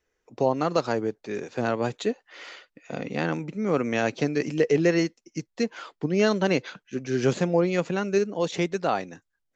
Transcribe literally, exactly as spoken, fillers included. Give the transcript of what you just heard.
Puanlar da kaybetti Fenerbahçe. E, Yani bilmiyorum ya. Kendi ille- elleri it- itti. Bunun yanında hani Jo- Jo- Jose Mourinho falan dedin. O şeyde de aynı.